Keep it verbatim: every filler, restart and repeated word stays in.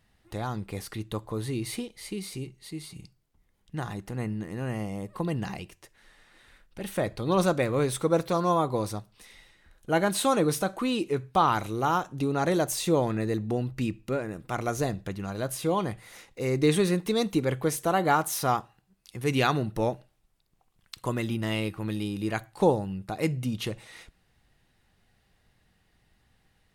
È anche scritto così? Sì, sì, sì, sì, sì. Night, non è, non è come Night. Perfetto, non lo sapevo, ho scoperto una nuova cosa. La canzone, questa qui, parla di una relazione del buon Pip, parla sempre di una relazione e dei suoi sentimenti per questa ragazza. Vediamo un po' come li, ne, come li, li racconta e dice: